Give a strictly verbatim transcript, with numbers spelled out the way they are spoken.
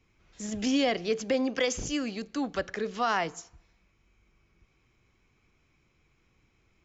сбер я тебя не просил youtube открывать